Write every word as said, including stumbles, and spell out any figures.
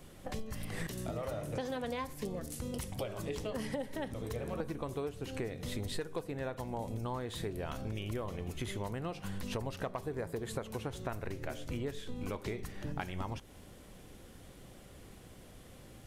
Ahora, esto es una manera fina. Bueno, esto, lo que queremos decir con todo esto es que sin ser cocinera como no es ella, ni yo, ni muchísimo menos, somos capaces de hacer estas cosas tan ricas, y es lo que animamos.